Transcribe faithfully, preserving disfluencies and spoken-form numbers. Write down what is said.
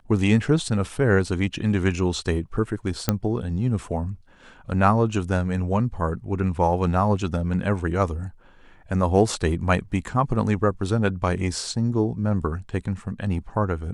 Were the interests and affairs of each individual state perfectly simple and uniform, a knowledge of them in one part would involve a knowledge of them in every other, and the whole state might be competently represented by a single member taken from any part of it.